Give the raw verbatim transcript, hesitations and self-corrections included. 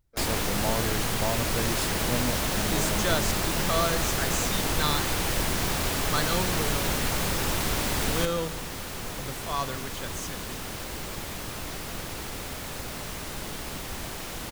It's like the martyrs, Boniface, and Clement. Is just because I seek not mine own will, the will of the Father which hath sent me.